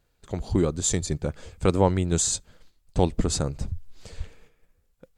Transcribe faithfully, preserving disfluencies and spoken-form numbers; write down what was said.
Det kom sju, det syns inte. För att det var minus tolv procent.